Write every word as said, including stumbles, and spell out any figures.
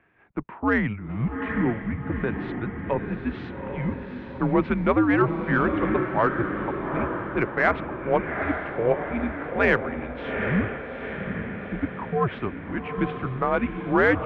the prelude to a recommencement of the dispute. There was another interference on the part of the company, and a vast quantity of talking and clamoring ensued, in the course of which Mister Noddy gradually